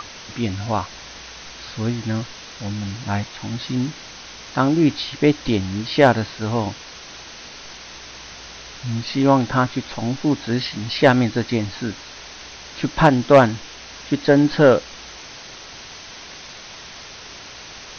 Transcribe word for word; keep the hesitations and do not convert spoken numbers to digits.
变化。所以呢，我们来重新，当滤旗被点一下的时候，我们希望它去重复执行下面这件事，去判断，去侦测